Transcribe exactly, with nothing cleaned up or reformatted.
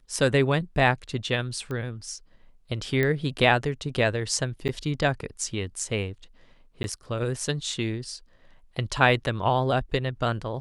So they went back to Jem's rooms, and here he gathered together some fifty ducats he had saved, his clothes and shoes, and tied them all up in a bundle